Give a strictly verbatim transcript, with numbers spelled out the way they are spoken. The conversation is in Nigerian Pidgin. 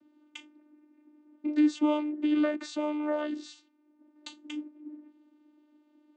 This one be like sunrise.